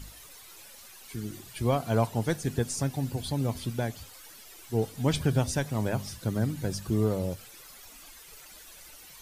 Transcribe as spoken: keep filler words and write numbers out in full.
Tu, tu vois, alors qu'en fait, c'est peut-être cinquante pour cent de leur feedback. Bon, moi, je préfère ça que l'inverse, quand même, parce que... Euh,